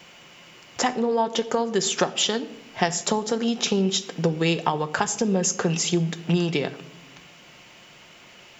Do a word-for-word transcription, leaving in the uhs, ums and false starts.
Technological disruption has totally changed the way our customers consumed media.